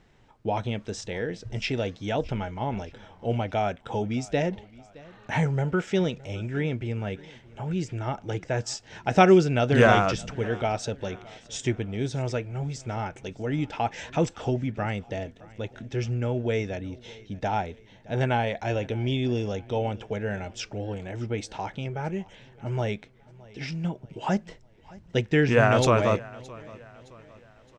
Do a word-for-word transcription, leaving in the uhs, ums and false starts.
walking up the stairs, and she like yelled to my mom like, "Oh my God, Kobe's dead." And I remember feeling angry and being like, no, he's not. Like, that's, I thought it was another yeah. like just Twitter gossip, like stupid news, and I was like, no, he's not. Like, what are you talking? How's Kobe Bryant dead? Like, there's no way that he he died. And then I I like immediately like go on Twitter and I'm scrolling and everybody's talking about it. I'm like, there's no what? Like, there's yeah, no that's what way. I thought.